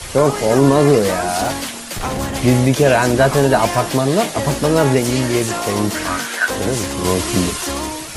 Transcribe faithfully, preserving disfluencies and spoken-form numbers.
Çok olmaz o ya. Biz bir kere hani zaten öyle apartmanlar, apartmanlar zengin diye bir şey.